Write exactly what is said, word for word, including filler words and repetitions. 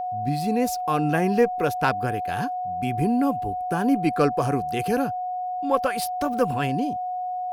Business अनलाइनले प्रस्ताव गरेका विभिन्न भुक्तानी विकल्पहरू देखेर म त स्तब्ध भएँ नि।